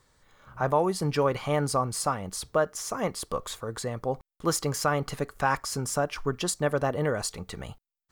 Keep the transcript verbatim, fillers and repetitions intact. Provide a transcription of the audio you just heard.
I've always enjoyed hands-on science, but science books, for example, listing scientific facts and such, were just never that interesting to me.